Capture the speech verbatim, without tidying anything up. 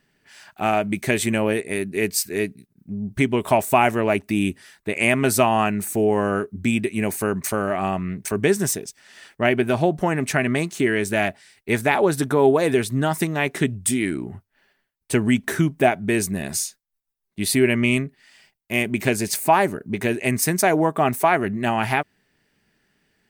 uh, because, you know, it, it it's it. People call Fiverr like the the Amazon for B, you know, for for um for businesses, right? But the whole point I'm trying to make here is that if that was to go away, there's nothing I could do to recoup that business. You see what I mean? And because it's Fiverr, because and since I work on Fiverr now, I have